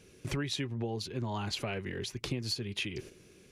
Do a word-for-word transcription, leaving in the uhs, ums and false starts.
three Super Bowls in the last five years, the Kansas City Chiefs.